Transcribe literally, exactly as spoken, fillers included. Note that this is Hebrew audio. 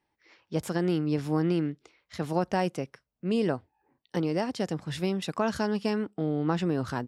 יצרנים, יבואנים, חברות הייטק, מי לא? אני יודעת שאתם חושבים שכל אחד מכם הוא משהו מיוחד,